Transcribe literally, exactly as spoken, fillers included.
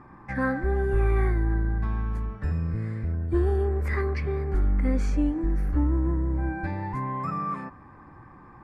长夜隐藏着你的幸福。